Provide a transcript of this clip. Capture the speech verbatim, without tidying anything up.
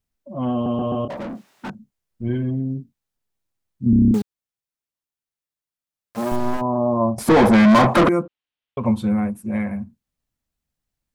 ああ、えー、うん。ああ、そうですね。全くやったかもしれないですね。